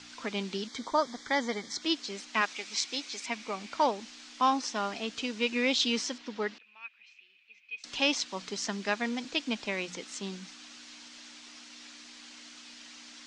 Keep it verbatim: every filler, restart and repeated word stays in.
awkward indeed to quote the president's speeches after the speeches have grown cold. Also, a too vigorous use of the word democracy is distasteful to some government dignitaries, it seems.